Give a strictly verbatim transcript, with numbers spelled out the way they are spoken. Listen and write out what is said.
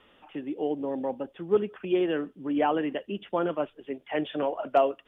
to the old normal, but to really create a reality that each one of us is intentional about